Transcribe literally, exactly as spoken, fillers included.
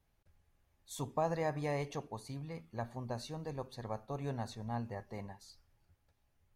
Su padre había hecho posible la fundación del Observatorio Nacional de Atenas.